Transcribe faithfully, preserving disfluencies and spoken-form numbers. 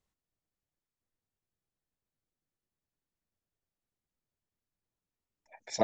ف-